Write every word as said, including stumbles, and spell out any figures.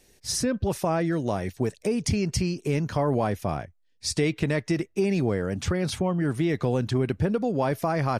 Simplify your life with A T and T in-car Wi-Fi. Stay connected anywhere and transform your vehicle into a dependable Wi-Fi hotspot.